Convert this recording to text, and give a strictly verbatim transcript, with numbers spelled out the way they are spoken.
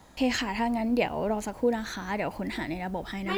โอเคค่ะถ้างั้นเดี๋ยวรอสักครู่นะคะเดี๋ยวค้นหาในระบบให้นะ